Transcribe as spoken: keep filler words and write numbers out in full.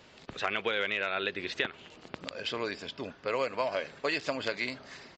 O sea, no puede venir al Atleti Cristiano. No, eso lo dices tú. Pero bueno, vamos a ver. Hoy estamos aquí